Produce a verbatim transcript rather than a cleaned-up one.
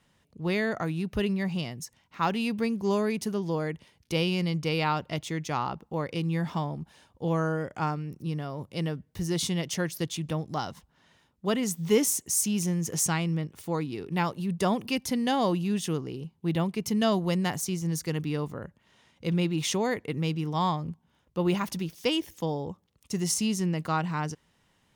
Where are you putting your hands? How do you bring glory to the Lord day in and day out at your job or in your home or, um, you know, in a position at church that you don't love? What is this season's assignment for you? Now, you don't get to know usually. We don't get to know when that season is going to be over. It may be short, it may be long, but we have to be faithful to the season that God has.